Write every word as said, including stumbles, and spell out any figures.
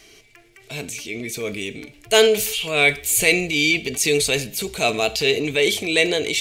Hat sich irgendwie so ergeben. Dann fragt Sandy bzw. Zuckerwatte, in welchen Ländern ich